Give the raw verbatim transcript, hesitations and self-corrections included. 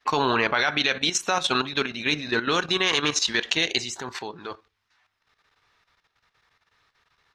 Comune, pagabile a vista, sono titoli di credito dell'ordine emessi perché esiste un fondo.